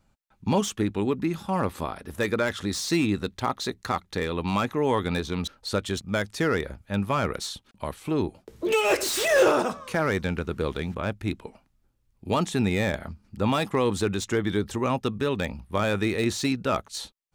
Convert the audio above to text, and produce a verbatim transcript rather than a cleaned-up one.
Most people would be horrified if they could actually see the toxic cocktail of microorganisms such as bacteria and virus or flu carried into the building by people. Once in the air, the microbes are distributed throughout the building via the A C ducts.